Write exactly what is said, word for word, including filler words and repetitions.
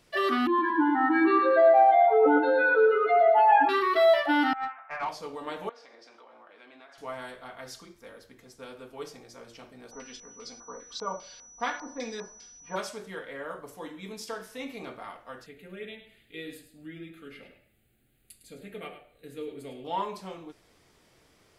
And also where my voicing isn't going right. I mean, that's why I, I, I squeaked there, is because the, the voicing as I was jumping those registers wasn't correct. So practicing this just with your air before you even start thinking about articulating is really crucial. So think about as though it was a long tone with